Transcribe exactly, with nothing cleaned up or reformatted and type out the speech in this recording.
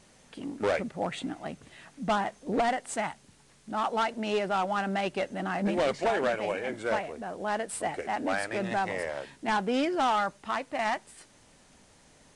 right. proportionately. But let it set. Not like me, as I want to make it, then I need to play right away. Exactly. Play it, but let it set. Okay. That makes good bubbles. Ahead. Now these are pipettes.